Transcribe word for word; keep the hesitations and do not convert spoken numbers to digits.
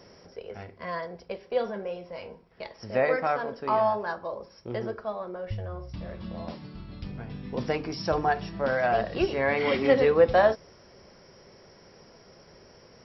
Right. And it feels amazing. Yes, it's it very works powerful on tool all you have. levels, mm-hmm. physical, emotional, spiritual. Right. Well, thank you so much for uh, sharing what you do with us.